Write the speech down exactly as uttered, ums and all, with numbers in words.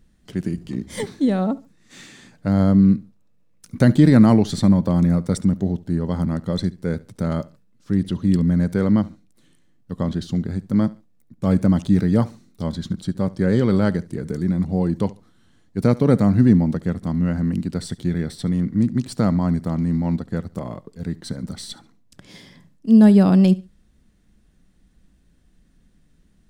kritiikkiä. Joo. Tämän kirjan alussa sanotaan, ja tästä me puhuttiin jo vähän aikaa sitten, että tämä Free to Heal-menetelmä, joka on siis sun kehittämä, tai tämä kirja, tämä on siis nyt sitaattia, ei ole lääketieteellinen hoito. Ja tämä todetaan hyvin monta kertaa myöhemminkin tässä kirjassa, niin miksi tämä mainitaan niin monta kertaa erikseen tässä? No joo, niin